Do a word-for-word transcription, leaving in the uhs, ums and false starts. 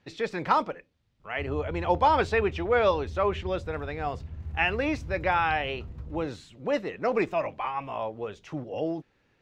It's just incompetent, right? Who, I mean, Obama, say what you will, is socialist and everything else. At least the guy was with it. Nobody thought Obama was too old.